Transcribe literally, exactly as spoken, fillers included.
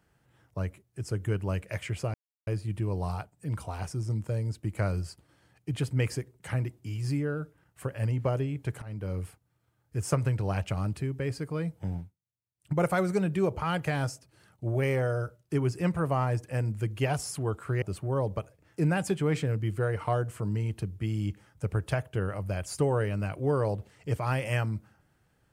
like it's a good like exercise you do a lot in classes and things, because it just makes it kind of easier for anybody to kind of, it's something to latch on to basically. Mm. But if I was going to do a podcast where it was improvised and the guests were creating this world, but in that situation, it would be very hard for me to be the protector of that story and that world if I am